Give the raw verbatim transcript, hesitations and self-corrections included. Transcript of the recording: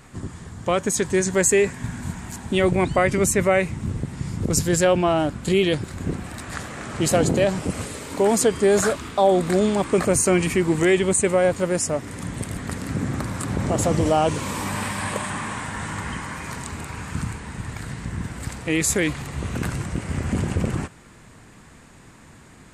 pode ter certeza que vai ser em alguma parte você vai, se você fizer uma trilha de estrada de terra, com certeza alguma plantação de figo verde você vai atravessar, passar do lado. É isso aí.